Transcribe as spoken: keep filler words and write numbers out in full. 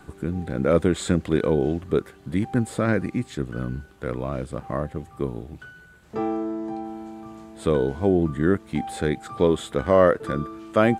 and others simply old, but deep inside each of them there lies a heart of gold. So hold your keepsakes close to heart and thank